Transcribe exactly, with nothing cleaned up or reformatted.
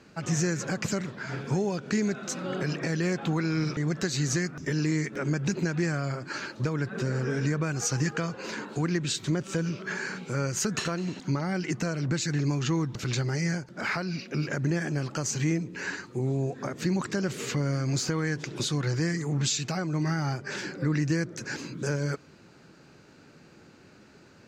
اعتزاز أكثر هو قيمة الآلات والتجهيزات اللي مدتنا بها دولة اليابان الصديقة، واللي باش تمثل صدقا مع الإطار البشري الموجود في الجمعية حل لأبنائنا القاصرين وفي مختلف مستويات القصور هذه، وباش يتعاملوا معها الوليدات